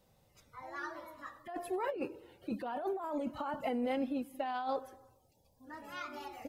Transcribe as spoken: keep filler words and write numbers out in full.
A lollipop. That's right. He got a lollipop and then he felt much better.